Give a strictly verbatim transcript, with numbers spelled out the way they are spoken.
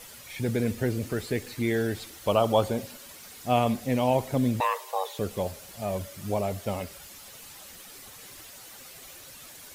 should have been in prison for six years, but I wasn't. Um, and all coming back full circle of what I've done.